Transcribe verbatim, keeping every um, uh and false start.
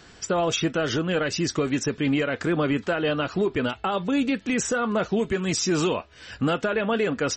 Вставал счета жены российского вице-премьера Крыма Виталия Нахлупина. А выйдет ли сам Нахлупин из СИЗО? Наталья Маленко